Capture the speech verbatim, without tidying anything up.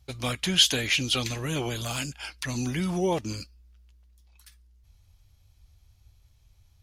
Served by two stations on the railway line from Leeuwarden.